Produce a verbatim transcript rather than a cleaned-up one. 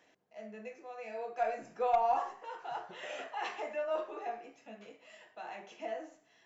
and the next morning I woke up it's gone I don't know who have eaten it but I guess